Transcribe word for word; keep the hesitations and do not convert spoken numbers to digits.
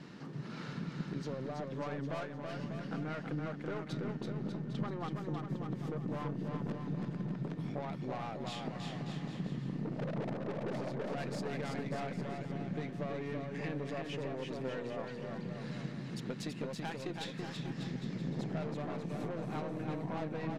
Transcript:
These are a large volume boat, American built, twenty-one foot long, quite large. This is a great seagoing boat, big volume, handles offshore waters very well. This particular package is paddled on a full aluminium I-beam